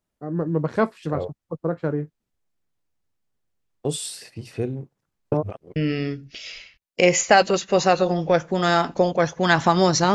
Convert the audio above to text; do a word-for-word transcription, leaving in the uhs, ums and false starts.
ما ما بخافش عشان اه ما اتفرجش عليه. بص في فيلم. Mm, È stato sposato con qualcuna, con qualcuna famosa?